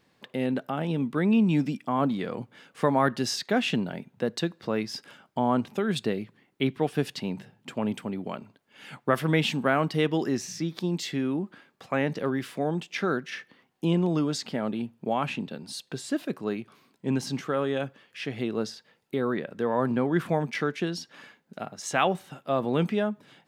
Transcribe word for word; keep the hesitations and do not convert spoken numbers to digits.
and I am bringing you the audio from our discussion night that took place on Thursday, April fifteenth, twenty twenty-one. Reformation Roundtable is seeking to plant a Reformed church in Lewis County, Washington, specifically in the Centralia, Chehalis area. There are no Reformed churches uh, south of Olympia,